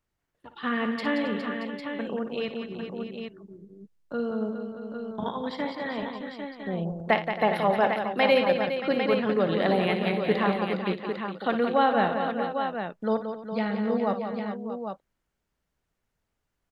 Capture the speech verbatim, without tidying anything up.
สะพานใช่มันโอนเอ็นมันโอนเอ็นเอออ๋ออ๋อใช่ใช่โหแต่แต่แต่เขาแบบไม่ได้แบบขึ้นบนทางด่วนหรืออะไรเงี้ยไงคือทางปกติคือทางเขานึกว่าแบบเขานึกว่าแบบรถยางรั่วยางรั่ว